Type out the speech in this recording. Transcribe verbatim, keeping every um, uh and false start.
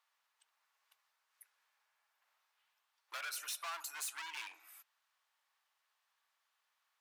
Let us respond to this reading